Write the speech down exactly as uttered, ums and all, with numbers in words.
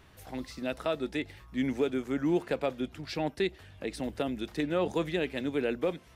Frank Sinatra, doté d'une voix de velours capable de tout chanter avec son timbre de ténor, revient avec un nouvel album